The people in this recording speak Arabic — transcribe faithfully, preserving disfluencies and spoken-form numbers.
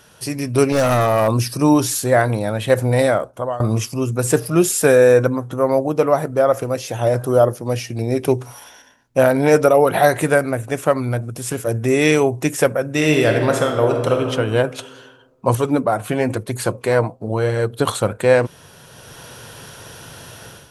سيدي الدنيا مش فلوس، يعني انا شايف ان هي طبعا مش فلوس، بس الفلوس آه، لما بتبقى موجودة الواحد بيعرف يمشي حياته ويعرف يمشي دنيته. يعني نقدر اول حاجة كده انك نفهم انك بتصرف قد ايه وبتكسب قد ايه. يعني مثلا لو انت راجل شغال المفروض نبقى عارفين انت بتكسب كام وبتخسر كام.